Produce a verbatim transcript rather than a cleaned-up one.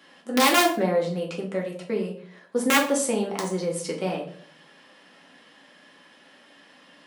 The manner of marriage in eighteen thirty-three was not the same as it is to day.